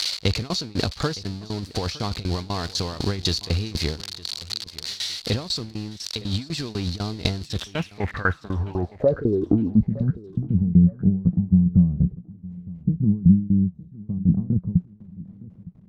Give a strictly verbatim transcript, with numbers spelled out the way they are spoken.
It can also mean a person known for shocking remarks or outrageous behavior. It also means a usually young and successful person who is sexually unorthodox or avant-garde. Here's the word used from an article